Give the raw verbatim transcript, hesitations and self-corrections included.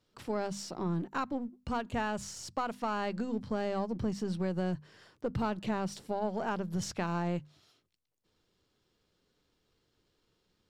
for us on Apple Podcasts, Spotify, Google Play, all the places where the, the podcasts fall out of the sky.